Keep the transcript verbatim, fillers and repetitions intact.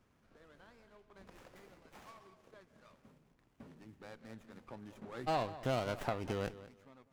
Oh god, that's how we do it.